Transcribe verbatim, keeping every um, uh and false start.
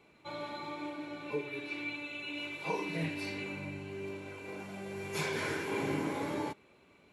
Hold it. Hold it.